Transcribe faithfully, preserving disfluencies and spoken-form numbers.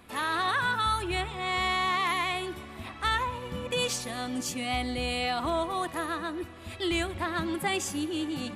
桃源，爱的圣泉流淌，流淌在心